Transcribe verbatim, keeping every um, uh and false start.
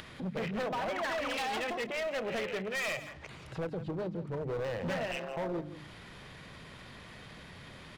많이 나니까 이제 게임을 못하기 때문에 제가 좀 기분이 좀 그런 게 네. 어,